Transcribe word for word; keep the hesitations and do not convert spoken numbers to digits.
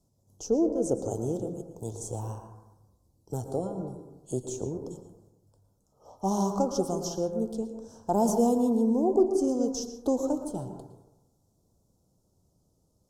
Чудо запланировать нельзя, на то оно и чудо. А как же волшебники? Разве они не могут делать, что хотят?